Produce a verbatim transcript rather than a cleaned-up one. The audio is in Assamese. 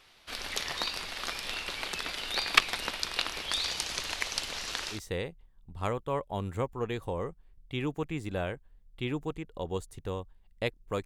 হৈছে ভাৰতৰ অন্ধ্ৰ প্ৰদেশৰ তিৰুপতি জিলাৰ তিৰুপতিত অৱস্থিত এক